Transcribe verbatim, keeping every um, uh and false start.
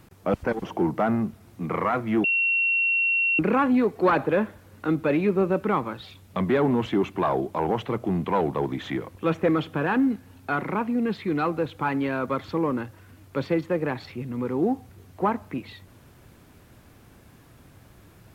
Esteu escoltant Ràdio... Ràdio quatre en període de proves. Envieu-nos, si us plau, el vostre control d'audició. L'estem esperant a Ràdio Nacional d'Espanya a Barcelona, Passeig de Gràcia, número u, quart pis.